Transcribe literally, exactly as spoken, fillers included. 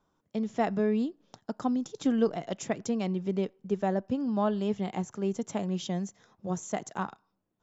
In February, a committee to look at attracting and developing more lift and escalator technicians was set up